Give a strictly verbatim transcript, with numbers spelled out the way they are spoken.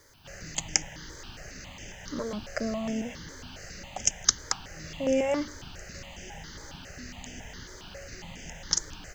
I'm gonna go here.